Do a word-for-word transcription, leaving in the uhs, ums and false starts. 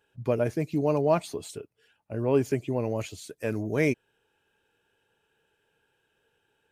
but I think you want to watch list it. I really think you want to watch this and wait